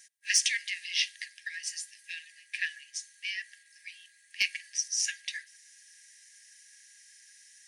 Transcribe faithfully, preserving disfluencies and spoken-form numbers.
Western Division comprises the following counties: Bibb, Greene, Pickens, Sumter.